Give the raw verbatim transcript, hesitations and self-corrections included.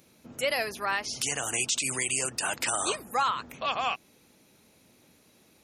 Dittos, Rush. Get on H D radio dot com. You rock.